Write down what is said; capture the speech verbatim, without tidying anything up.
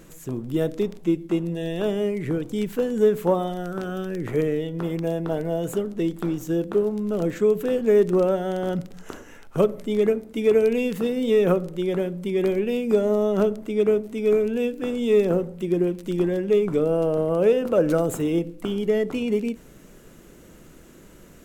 Souviens-tu tes neiges qui faisaient froid, j'ai mis la main sur tes cuisses pour me chauffer les doigts. Hop tigalop tigalop les filles, hop tigalop tigalop les gars, hop tigalop tigalop les filles, hop tigalop tigalop les gars, et balancez, tira tira.